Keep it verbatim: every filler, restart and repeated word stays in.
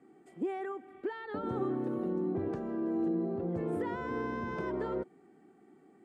Nie rób planów.